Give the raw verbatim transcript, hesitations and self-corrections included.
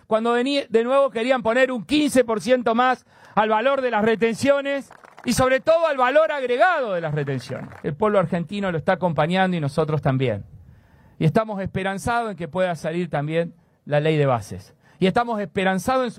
cuando de nuevo querían poner un quince por ciento más al valor de las retenciones y sobre todo al valor agregado de las retenciones. El pueblo argentino lo está acompañando y nosotros también. Y estamos esperanzados en que pueda salir también la ley de bases. Y estamos esperanzados en